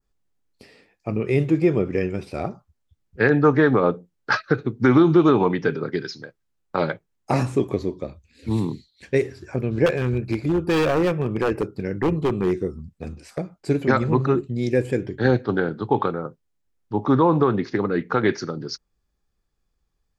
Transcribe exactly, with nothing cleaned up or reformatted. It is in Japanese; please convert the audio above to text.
あの、エンドゲームは見られました？エンドゲームは部分部分を見てるだけですね。はい。あ、そうか、そうか。うん。え、あの、見ら、あの劇場でアイアンマン見られたっていうのはロンドンの映画館なんですか？それといや、も日本僕、にいらっしゃるとき。えっとね、どこかな。僕、ロンドンに来てまだいっかげつなんです。